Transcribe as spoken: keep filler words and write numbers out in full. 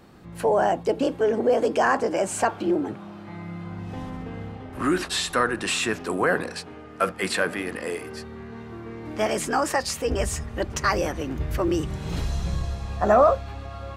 for the people who were regarded as subhuman. Ruth started to shift awareness of H I V and AIDS. There is no such thing as retiring for me. Hello?